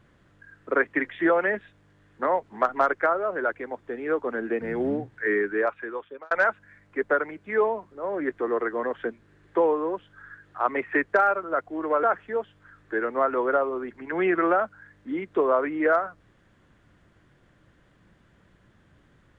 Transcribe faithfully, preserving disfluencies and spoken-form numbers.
restricciones, ¿no?, más marcadas de las que hemos tenido con el D N U eh, de hace dos semanas, que permitió, ¿no?, y esto lo reconocen todos, amesetar la curva de contagios, pero no ha logrado disminuirla, y todavía